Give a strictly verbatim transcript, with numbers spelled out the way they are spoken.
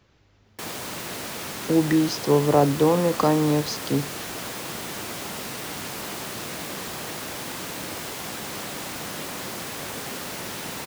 убийство в роддоме каневский.